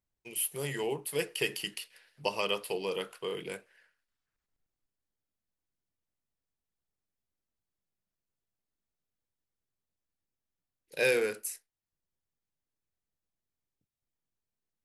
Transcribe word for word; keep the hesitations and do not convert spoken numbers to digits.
Üstüne yoğurt ve kekik baharat olarak böyle. Evet.